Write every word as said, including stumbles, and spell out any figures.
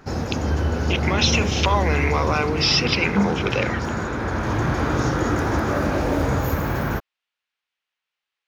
It must have fallen while I was sitting over there.